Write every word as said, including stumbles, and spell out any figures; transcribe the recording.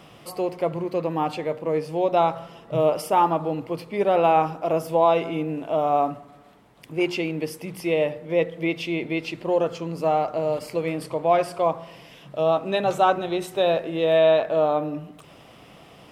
odstotka bruto domačega proizvoda. Sama bom podpirala razvoj in večje investicije, večji, večji proračun za Slovensko vojsko. Ne nazadnje, veste, je